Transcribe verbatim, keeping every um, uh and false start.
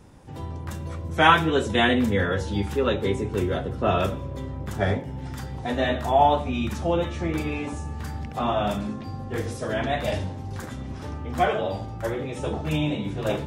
fabulous vanity mirrors, so you feel like basically you're at the club, okay? And then all the toiletries, um, they're ceramic and incredible. Everything is so clean and you feel like